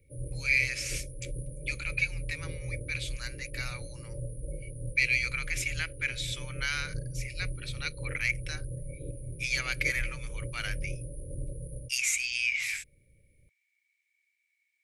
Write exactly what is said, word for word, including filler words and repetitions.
Pues yo creo que es un tema muy personal de cada uno, pero yo creo que si es la persona, si es la persona correcta, ella va a querer lo mejor para ti. Y si